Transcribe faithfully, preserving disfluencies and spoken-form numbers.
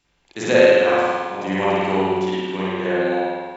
Is that enough, or do you want to go keep going there more?